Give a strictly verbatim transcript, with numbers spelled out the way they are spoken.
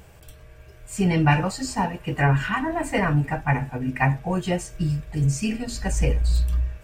Sin embargo, se sabe que trabajaron la cerámica para fabricar ollas y utensilios caseros.